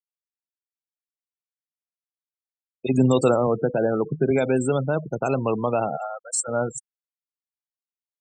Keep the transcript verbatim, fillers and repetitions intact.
ايه دي النقطة اللي انا قلت لك عليها؟ لو كنت رجع بيا الزمن ده كنت هتعلم برمجة. بس انا